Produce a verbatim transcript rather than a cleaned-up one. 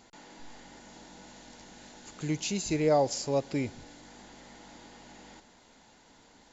включи сериал сваты